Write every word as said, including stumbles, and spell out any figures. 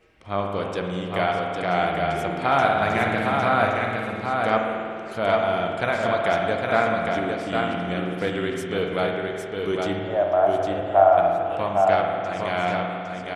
เขาก็จะมีการการสัมภาษณ์รายงานการสัมภาษณ์กับคณะกรรมการเลือกตั้งอยู่ที่เมืองเฟเดริกสเบิร์กเบอร์จินเบอร์จินพร้อมกับรายงาน